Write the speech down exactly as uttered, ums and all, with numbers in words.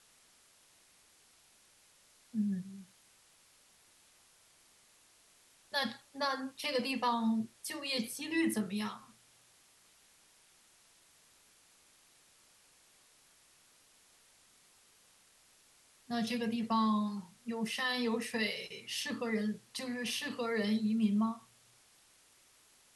嗯，那那这个地方就业几率怎么样？那这个地方有山有水，适合人，就是适合人移民吗？